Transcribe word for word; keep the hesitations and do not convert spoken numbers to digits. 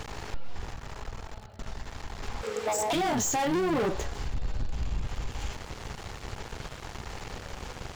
Сбер, салют!